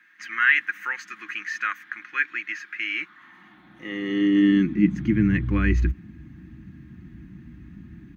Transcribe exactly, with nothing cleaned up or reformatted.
It's made the frosted looking stuff completely disappear, and it's given that glaze to